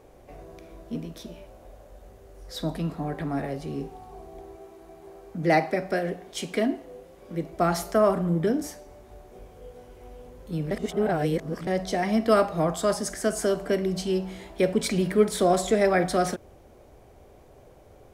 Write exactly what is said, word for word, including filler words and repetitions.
ये देखिए smoking hot हमारा जी black pepper chicken with pasta और नूडल्स। ये चाहें तो आप हॉट सॉस इसके साथ सर्व कर लीजिए या कुछ लिक्विड सॉस जो है वाइट सॉस